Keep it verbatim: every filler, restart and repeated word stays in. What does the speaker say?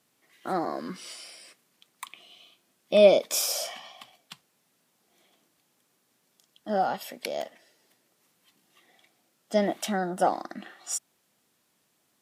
um, it, oh, I forget. Then it turns on.